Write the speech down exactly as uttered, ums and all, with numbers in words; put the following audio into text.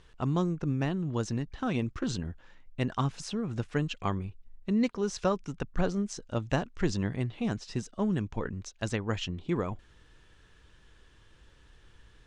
Among the men was an Italian prisoner, an officer of the French army, and Nicholas felt that the presence of that prisoner enhanced his own importance as a Russian hero.